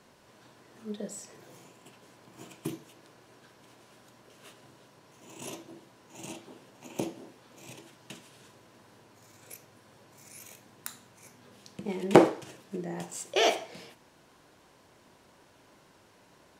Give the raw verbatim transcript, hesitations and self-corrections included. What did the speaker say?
Just and that's it.